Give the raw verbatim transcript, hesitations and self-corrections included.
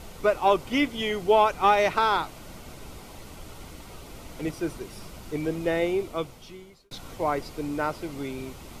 but I'll give you what I have. And he says this, in the name of Jesus Christ the Nazarene,